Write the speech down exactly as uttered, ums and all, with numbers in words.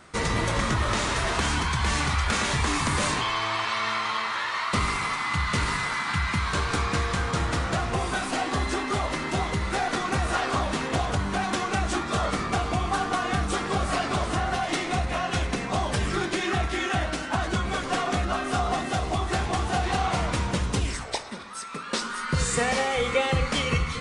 사랑이 가는